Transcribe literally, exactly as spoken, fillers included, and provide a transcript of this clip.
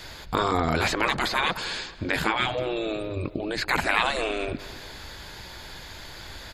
uh, la semana pasada dejaba un, un escarcelado en